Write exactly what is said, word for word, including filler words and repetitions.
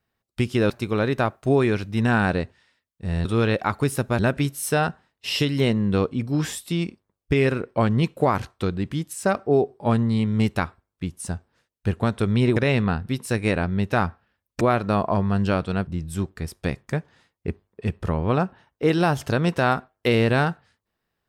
picchi di particolarità, puoi ordinare eh, a questa parte la pizza scegliendo i gusti per ogni quarto di pizza o ogni metà pizza. Per quanto mi riguarda, crema pizza che era a metà, guarda, ho mangiato una di zucca e speck e, e provola, e l'altra metà era